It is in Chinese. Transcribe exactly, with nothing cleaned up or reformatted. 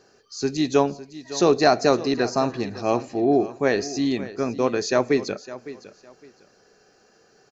实际中，售价较低的商品和服务会吸引更多的消费者。